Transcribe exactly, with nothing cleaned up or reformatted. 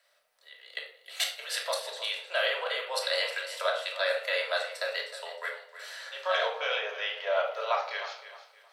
It was impossible to use. No, it, it wasn't a hindrance to actually play the game as intended. It's all real. You brought it up earlier, the uh, the lack of